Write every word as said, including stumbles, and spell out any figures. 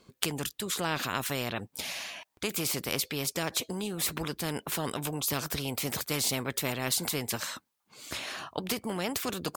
kindertoeslagenaffaire. Dit is het S B S Dutch nieuwsbulletin van woensdag drieëntwintig december tweeduizend twintig. Op dit moment worden de